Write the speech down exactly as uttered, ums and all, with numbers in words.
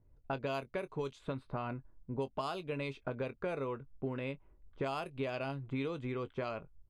ਅਗਾਰਕਰ ਖੋਜ ਸੰਸਥਾਨ, ਗੋਪਾਲ ਗਣੇਸ਼ ਅਗਰਕਰ ਰੋਡ, ਪੁਣੇ ਚਾਰ ਗਿਆਰਾਂ ਜ਼ੀਰੋ ਜ਼ੀਰੋ ਚਾਰ।